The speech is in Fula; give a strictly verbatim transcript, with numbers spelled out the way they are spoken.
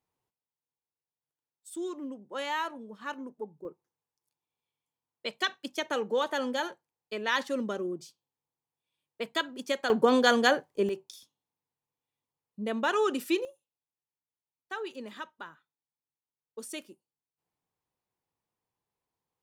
Suudu ndu ɓoyaru ngu harnu ɓoggol. Ɓe kaɓɓi cetal gotal ngal e laacol mbarodi. Ɓe kaɓɓi cetal gongal ngal e lekki. Nde mbarodi fini, tawi ina haɓɓa, o seki.